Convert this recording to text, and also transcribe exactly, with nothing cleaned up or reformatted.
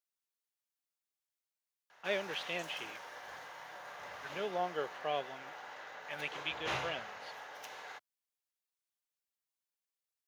I understand sheep. They're no longer a problem, and they can be good friends.